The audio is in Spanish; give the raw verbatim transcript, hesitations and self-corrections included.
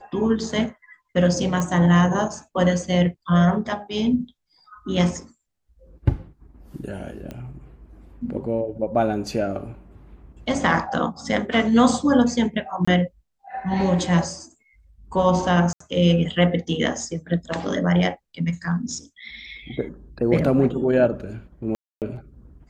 dulce, pero sí más saladas. Puede ser pan también y así. Ya, ya. Un poco ba- balanceado. Exacto. Siempre, no suelo siempre comer muchas cosas eh, repetidas. Siempre trato de variar que me canse. ¿Te, te gusta Pero bueno. mucho cuidarte? Como-